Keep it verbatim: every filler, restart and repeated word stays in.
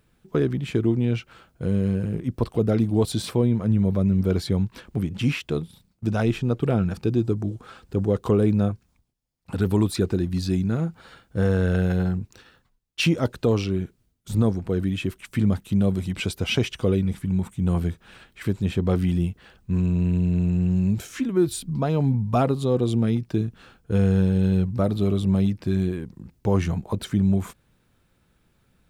Pojawili się również yy, i podkładali głosy swoim animowanym wersjom. Mówię, dziś to wydaje się naturalne. Wtedy to, był, to była kolejna rewolucja telewizyjna. Yy, ci aktorzy znowu pojawili się w filmach kinowych i przez te sześć kolejnych filmów kinowych świetnie się bawili. Mm, filmy mają bardzo rozmaity, e, bardzo rozmaity poziom. Od filmów